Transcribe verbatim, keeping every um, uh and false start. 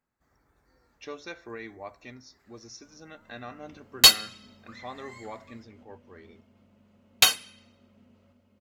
Joseph Ray Watkins was a citizen and an entrepreneur and founder of Watkins Incorporated.